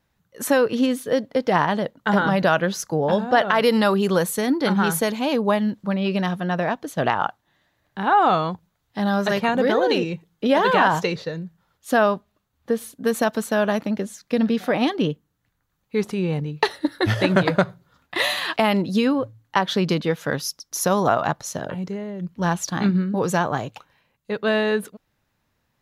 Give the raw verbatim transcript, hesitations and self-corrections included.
So he's a, a dad at, uh-huh. at my daughter's school, oh. but I didn't know he listened. And uh-huh. he said, hey, when when are you going to have another episode out? Oh. And I was like, accountability really? Yeah. At the gas station. So this this episode, I think, is going to be for Andy. Here's to you, Andy. Thank you. And you actually did your first solo episode. I did. Last time. Mm-hmm. What was that like? It was